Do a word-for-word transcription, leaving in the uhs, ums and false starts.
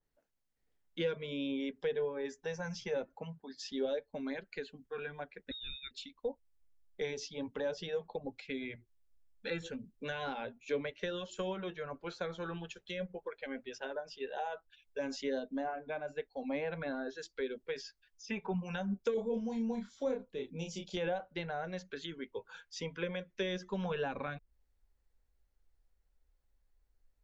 Y a mí, pero es de esa ansiedad compulsiva de comer, que es un problema que tengo desde chico. Eh, siempre ha sido como que eso, nada, yo me quedo solo, yo no puedo estar solo mucho tiempo porque me empieza a dar ansiedad, la ansiedad me da ganas de comer, me da desespero, pues sí, como un antojo muy, muy fuerte, ni siquiera de nada en específico, simplemente es como el arranque